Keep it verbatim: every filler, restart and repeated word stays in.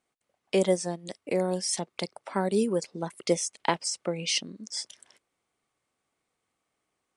It is an Eurosceptic party with leftist aspirations.